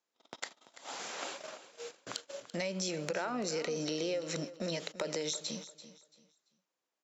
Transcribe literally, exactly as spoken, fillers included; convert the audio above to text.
найди в браузере лев нет подожди